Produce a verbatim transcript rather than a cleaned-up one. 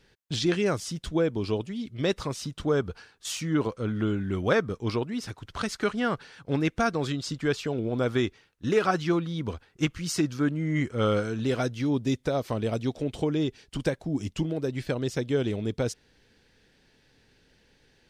gérer un site web aujourd'hui, mettre un site web sur le, le web aujourd'hui, ça coûte presque rien. On n'est pas dans une situation où on avait les radios libres et puis c'est devenu euh, les radios d'État, enfin les radios contrôlées tout à coup et tout le monde a dû fermer sa gueule et on est passé